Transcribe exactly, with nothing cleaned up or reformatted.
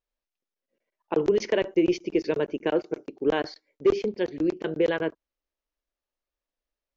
Algunes característiques gramaticals particulars deixen traslluir també l'anatomia.